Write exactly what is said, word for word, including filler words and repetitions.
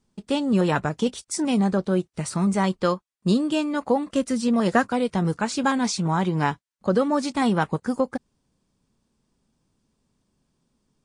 天女や化け狐などといった存在と人間の根血児も描かれた昔話もあるが、子供自体はごくごく